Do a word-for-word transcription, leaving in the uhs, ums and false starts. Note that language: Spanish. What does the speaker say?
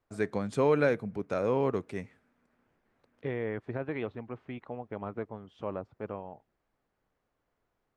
¿De consola, de computador o qué? Eh, fíjate que yo siempre fui como que más de consolas, pero